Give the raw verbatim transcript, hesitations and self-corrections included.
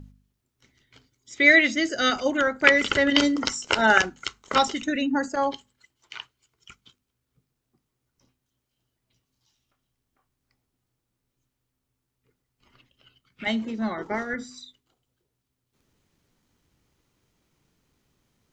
Spirit, is this uh, older Aquarius feminine uh, prostituting herself? Main female reverse.